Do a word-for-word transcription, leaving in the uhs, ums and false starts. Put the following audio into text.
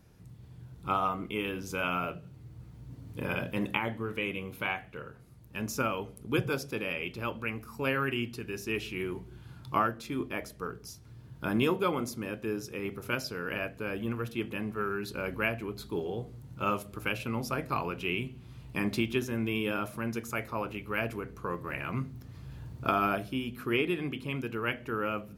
um, is uh, uh, an aggravating factor. And so, with us today to help bring clarity to this issue are two experts. Uh, Neil Gowan-Smith is a professor at the University of Denver's uh, Graduate School of Professional Psychology and teaches in the uh, Forensic Psychology Graduate Program. Uh, he created and became the director of